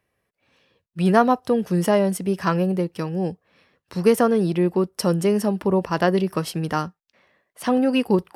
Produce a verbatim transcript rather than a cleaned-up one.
미남합동 군사연습이 강행될 경우 북에서는 이를 곧 전쟁 선포로 받아들일 것입니다. 상륙이 곧